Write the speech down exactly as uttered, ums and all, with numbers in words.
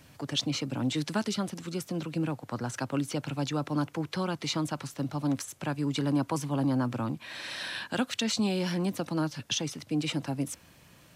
skutecznie się bronić. W dwa tysiące dwudziestym drugim roku podlaska policja prowadziła ponad półtora tysiąca postępowań w sprawie udzielenia pozwolenia na broń. Rok wcześniej nieco ponad sześćset pięćdziesiąt, a więc